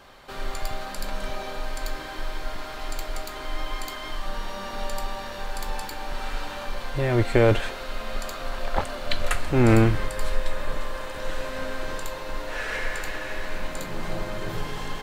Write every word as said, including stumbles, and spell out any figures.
Yeah, we could. Hmm.